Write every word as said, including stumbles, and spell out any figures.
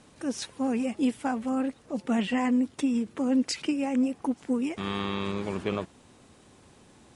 swoje i faworki, oparzanki, i pączki ja nie kupuję. Mm, ulubiono